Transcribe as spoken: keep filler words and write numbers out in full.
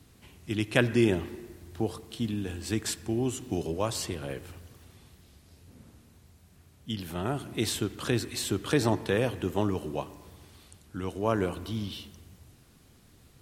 et les Chaldéens pour qu'ils exposent au roi ses rêves. Ils vinrent et se, pré- et se présentèrent devant le roi. Le roi leur dit